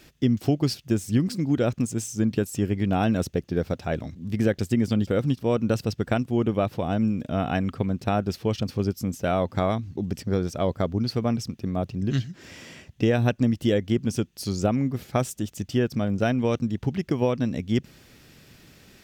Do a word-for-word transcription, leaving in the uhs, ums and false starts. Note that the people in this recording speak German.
Im Fokus des jüngsten Gutachtens ist, sind jetzt die regionalen Aspekte der Verteilung. Wie gesagt, das Ding ist noch nicht veröffentlicht worden. Das, was bekannt wurde, war vor allem äh, ein Kommentar des Vorstandsvorsitzenden der A O K, beziehungsweise des A O K-Bundesverbandes, mit dem Martin Litsch. Mhm. Der hat nämlich die Ergebnisse zusammengefasst. Ich zitiere jetzt mal in seinen Worten: Die publik gewordenen Ergebnisse